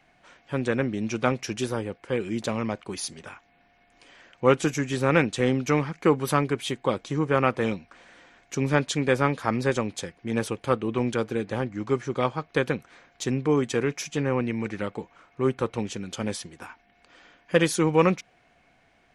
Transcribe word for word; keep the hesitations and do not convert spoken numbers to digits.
현재는 민주당 주지사협회 의장을 맡고 있습니다. 월주 주지사는 재임 중 학교 무상급식과 기후변화 대응, 중산층 대상 감세 정책, 미네소타 노동자들에 대한 유급휴가 확대 등 진보 의제를 추진해온 인물이라고 로이터 통신은 전했습니다. 해리스 후보는